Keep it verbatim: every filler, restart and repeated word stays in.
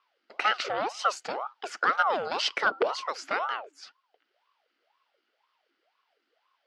Cultural system is called English Cognitive Standards.